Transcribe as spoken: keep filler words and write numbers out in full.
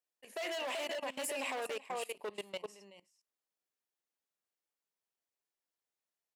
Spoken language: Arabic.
الفايدة الوحيدة للناس اللي حواليك مش كل الناس.